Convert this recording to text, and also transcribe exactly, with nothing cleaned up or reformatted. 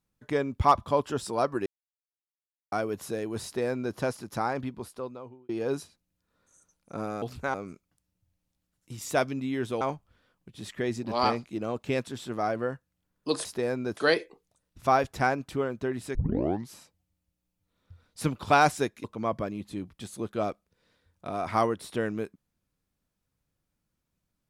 American pop culture celebrity, I would say, withstand the test of time. People still know who he is. Uh, um, he's seventy years old now, which is crazy to wow. think. You know, cancer survivor. Looks stand the great. five ten, two hundred thirty-six pounds. Some classic. Look him up on YouTube. Just look up uh, Howard Stern.